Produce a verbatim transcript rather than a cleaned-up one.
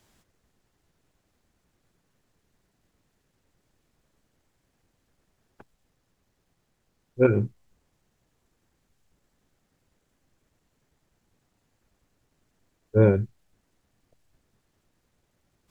É. É.